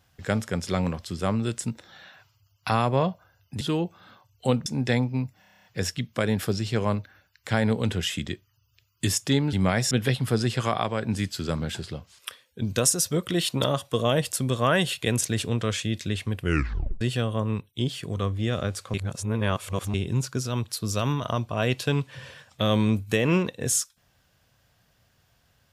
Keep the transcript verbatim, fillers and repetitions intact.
ganz, ganz lange noch zusammensitzen. Aber die so und denken, es gibt bei den Versicherern keine Unterschiede. Ist dem die meisten? Mit welchem Versicherer arbeiten Sie zusammen, Herr Schüssler? Das ist wirklich nach Bereich zu Bereich gänzlich unterschiedlich, mit welchen Versicherern ich oder wir als Kassennerv insgesamt zusammenarbeiten. Ähm, denn es